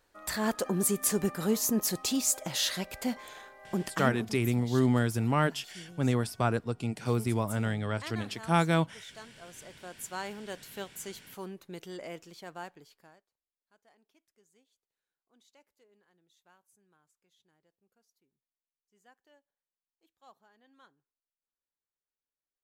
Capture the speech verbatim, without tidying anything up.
trat, um sie zu begrüßen, zutiefst erschreckte und started dating rumors in March when they were spotted looking cozy while entering a restaurant in Chicago. Aus etwa zweihundertvierzig Pfund mittelalterlicher Weiblichkeit, hatte ein Kittgesicht und steckte in einem schwarzen, maßgeschneiderten Kostüm. Sie sagte, ich brauche einen Mann.